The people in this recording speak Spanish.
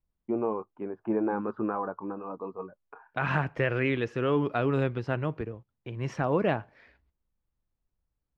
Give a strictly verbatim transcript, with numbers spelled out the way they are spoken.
y uno quienes quieren nada más una hora con una nueva consola. Ah, terrible. Seguro algunos deben pensar, no, pero en esa hora.